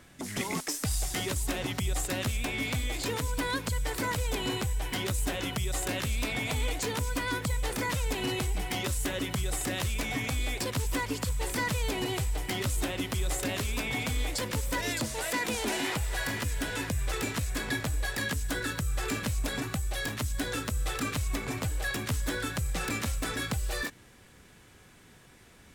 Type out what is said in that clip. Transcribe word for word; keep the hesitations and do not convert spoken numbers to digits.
Be a série, be a série. جونم چه بذاری. Be a série, be a série. جونم چه بذاری. Be a série, be a série. چه بذاری چه بذاری. Be a série, be a série. چه بذاری چه بذاری.